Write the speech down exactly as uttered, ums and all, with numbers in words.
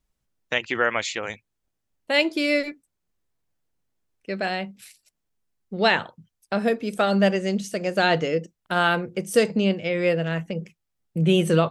Thank you very much, Jillian. Thank you. Goodbye. Well, I hope you found that as interesting as I did. Um, it's certainly an area that I think needs a lot